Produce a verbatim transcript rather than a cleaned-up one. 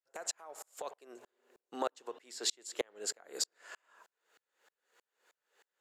That's how fucking much of a piece of shit scammer this guy is.